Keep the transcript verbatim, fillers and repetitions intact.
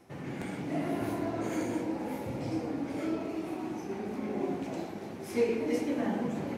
Sí, es que nada.